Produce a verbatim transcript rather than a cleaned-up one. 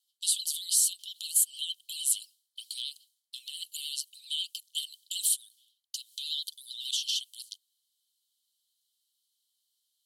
This one's very simple, but it's not easy, okay? And that is make an effort to build a relationship with